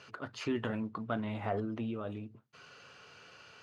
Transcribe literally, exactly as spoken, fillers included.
अच्छी ड्रिंक बने हेल्दी वाली।